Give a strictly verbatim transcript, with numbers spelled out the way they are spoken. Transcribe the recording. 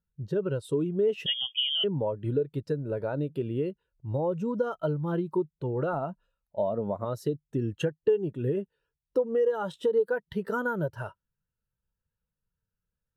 जब रसोई में ने मॉड्यूलर किचन लगाने के लिए मौजूदा अलमारी को तोड़ा और वहाँ से तिलचट्टे निकले तो मेरे आश्चर्य का ठिकाना न था।